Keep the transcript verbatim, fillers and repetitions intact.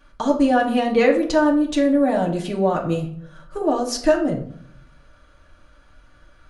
I'll be on hand every time you turn around if you want me. Who all's coming?"